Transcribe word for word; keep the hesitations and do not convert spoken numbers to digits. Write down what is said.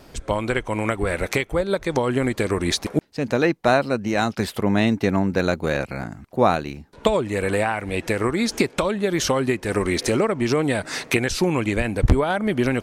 Rispondere con una guerra, che è quella che vogliono i terroristi. Senta, lei parla di altri strumenti e non della guerra. Quali? Togliere le armi ai terroristi e togliere i soldi ai terroristi. Allora bisogna che nessuno gli venda più armi, bisogna